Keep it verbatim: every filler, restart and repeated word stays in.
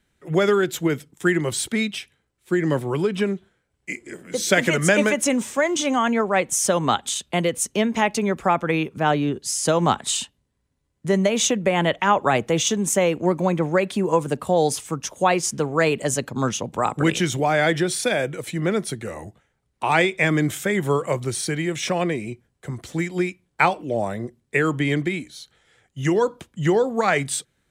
whether it's with freedom of speech, freedom of religion, Second if Amendment. If it's infringing on your rights so much and it's impacting your property value so much, then they should ban it outright. They shouldn't say, we're going to rake you over the coals for twice the rate as a commercial property. Which is why I just said a few minutes ago, I am in favor of the city of Shawnee completely outlawing Airbnbs. Your, your rights